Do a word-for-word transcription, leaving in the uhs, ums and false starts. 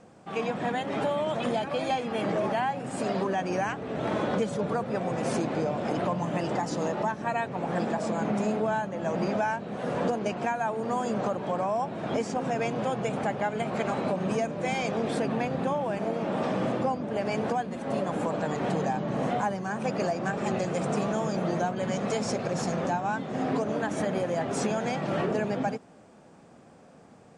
Aquellos eventos y aquella identidad y singularidad de su propio municipio, como es el caso de Pájara, como es el caso de Antigua, de La Oliva, donde cada uno incorporó esos eventos destacables que nos convierte en un segmento o en un complemento al destino Fuerteventura. Además de que la imagen del destino indudablemente se presentaba con una serie de acciones, pero me parece